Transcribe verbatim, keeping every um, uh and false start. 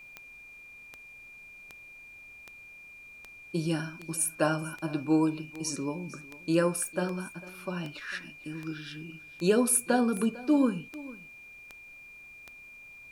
Я устала от боли и злобы, я устала от фальши и лжи, я устала быть той,